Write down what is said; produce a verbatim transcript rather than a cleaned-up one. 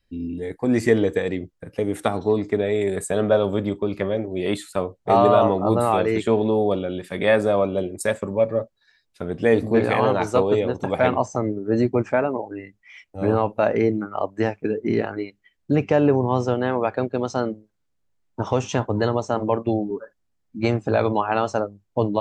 كل شله تقريبا هتلاقي بيفتحوا كول كده، ايه يا سلام بقى لو فيديو كول كمان ويعيشوا سوا، اللي بقى اه موجود الله في في عليك. شغله ولا اللي في اجازه ولا اللي مسافر بره، فبتلاقي ب- الكول اه فعلا بالظبط، عفويه بنفتح وتبقى فعلا حلو. اصلا فيديو كول فعلا، اه. وبنقعد بقى ايه نقضيها كده ايه يعني، نتكلم ونهزر ونعمل، وبعد كده ممكن مثلا نخش ناخد لنا مثلا برضو جيم في لعبه معينه مثلا